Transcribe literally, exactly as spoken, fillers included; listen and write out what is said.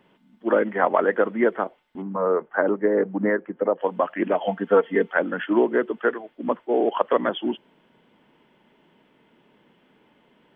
पूरा इनके हवाले कर दिया था, फैल गए बुनेर की तरफ और बाकी इलाकों की तरफ ये फैलना शुरू हो गए, तो फिर हुकूमत को खतरा महसूस